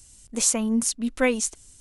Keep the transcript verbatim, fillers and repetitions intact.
The saints be praised.